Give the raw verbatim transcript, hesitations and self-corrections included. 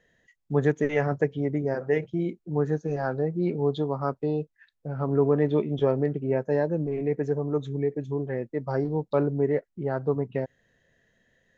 मुझे तो यहाँ तक ये भी याद है कि मुझे तो याद है कि वो जो वहाँ पे हम लोगों ने जो इंजॉयमेंट किया था, याद है मेले पे जब हम लोग झूले पे झूल रहे थे भाई, वो पल मेरे यादों में क्या